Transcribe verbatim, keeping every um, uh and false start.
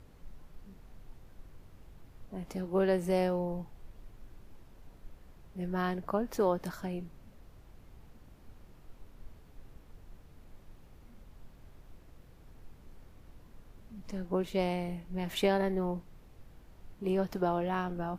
התרגול הזה הוא למען כל צורות החיים. תרגול שמאפשר לנו להיות בעולם